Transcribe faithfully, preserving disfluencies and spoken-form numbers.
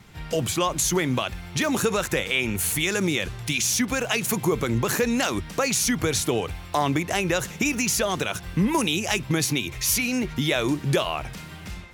Opslaat swembad, gymgewigte en vele meer. Die super uitverkoping begin nou by Superstore. Aanbied eindig hierdie Saterdag. Moenie uitmis nie. Sien jou daar.